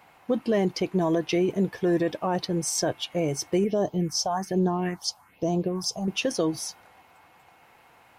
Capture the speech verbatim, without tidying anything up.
Woodland technology included items such as beaver incisor knives, bangles, and chisels.